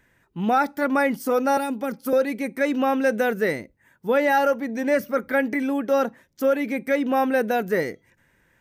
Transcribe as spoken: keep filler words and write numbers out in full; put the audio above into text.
Mastermind Sonaram पर चोरी के कई मामले दर्ज हैं। वहीं आरोपी दिनेश पर कंटी लूट और चोरी के कई मामले दर्ज हैं।